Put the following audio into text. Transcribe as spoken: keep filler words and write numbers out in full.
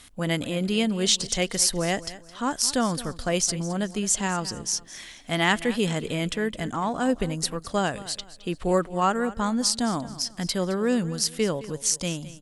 When an Indian wished to take a sweat, hot stones were placed in one of these houses, and after he had entered and all openings were closed, he poured water upon the stones until the room was filled with steam.